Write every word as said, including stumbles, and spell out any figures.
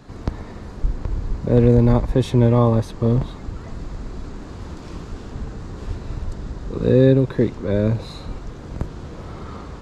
Better than not fishing at all, I suppose. Little creek bass.